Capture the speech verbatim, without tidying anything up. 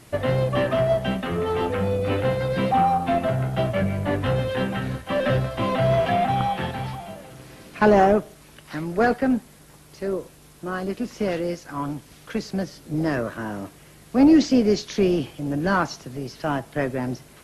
Hello, and welcome to my little series on Christmas know-how. When you see this tree in the last of these five programs,